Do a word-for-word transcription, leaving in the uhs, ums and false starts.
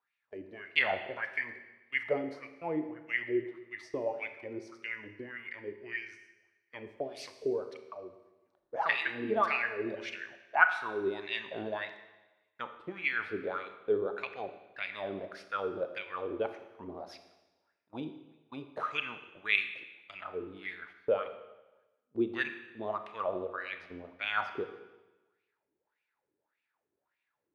they do, you know, but I think we've gotten to the point where we, we saw what Guinness is going to do, and it is in full support of helping the entire industry. Absolutely, and, and like, you know, two years ago, there were a couple of dynamics though that, that were a little different from us. We we couldn't wait another year, so we didn't want to put all of our eggs in one basket.